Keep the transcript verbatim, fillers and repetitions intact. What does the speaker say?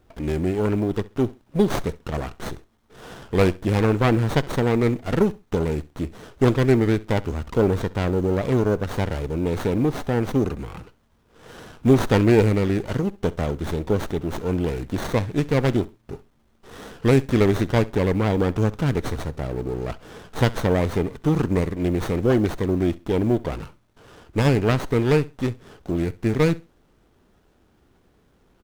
Nimi on muutettu mustekalaksi. Leikkihän on vanha saksalainen ruttoleikki, jonka nimi viittaa tuhatkolmesataaluvulla Euroopassa raivonneeseen mustaan surmaan. Mustan miehen eli ruttotautisen kosketus on leikissä ikävä juttu. Leikki levisi kaikkialle maailmaan tuhatkahdeksansataaluvulla saksalaisen Turner-nimisen voimisteluliikkeen mukana. Näin lasten leikki kuljetti reit